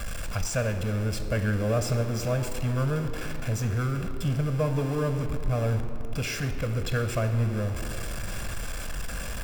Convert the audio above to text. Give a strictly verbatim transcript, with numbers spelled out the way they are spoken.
I said I'd give this beggar the lesson of his life, he murmured, as he heard, even above the whir of the propeller, the shriek of the terrified Negro.